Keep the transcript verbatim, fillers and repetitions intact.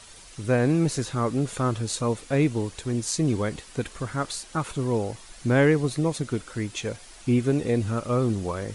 Then Missus Houghton found herself able to insinuate that perhaps, after all, Mary was not a good creature, even in her own way.